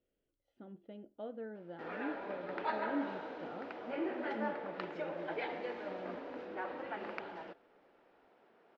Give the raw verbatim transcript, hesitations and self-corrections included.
something other than the orangey stuff in the puppy baby.